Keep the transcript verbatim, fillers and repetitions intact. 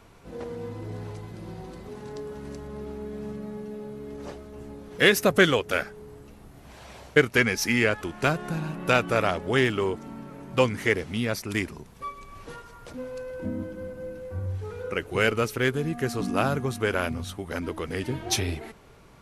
Esta pelota pertenecía a tu tatara, tatarabuelo, don Jeremías Little. ¿Recuerdas, Frederick, esos largos veranos jugando con ella? Sí.